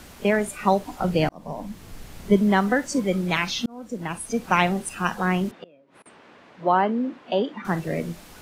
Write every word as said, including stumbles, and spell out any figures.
there is help available. The number to the National Domestic Violence Hotline is one eight hundred